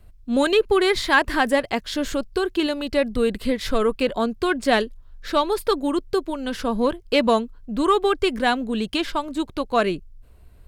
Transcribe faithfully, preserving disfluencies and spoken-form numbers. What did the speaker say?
মণিপুরের সাত হাজার একশো সত্তর কিলোমিটার দৈর্ঘ্যের সড়কের অন্তর্জাল সমস্ত গুরুত্বপূর্ণ শহর এবং দূরবর্তী গ্রামগুলিকে সংযুক্ত করে।